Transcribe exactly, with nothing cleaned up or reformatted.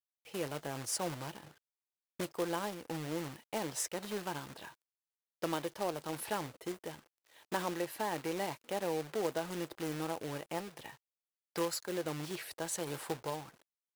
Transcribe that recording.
hela den sommaren. Nikolaj och hon älskade ju varandra. De hade talat om framtiden. När han blev färdig läkare och båda hunnit bli några år äldre. Då skulle de gifta sig och få barn.